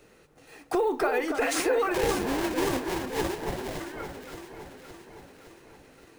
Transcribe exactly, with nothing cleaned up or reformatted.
後悔いたしております。